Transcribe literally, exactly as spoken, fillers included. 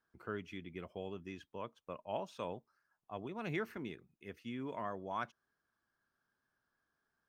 encourage you to get a hold of these books, but also uh, we want to hear from you. If you are watching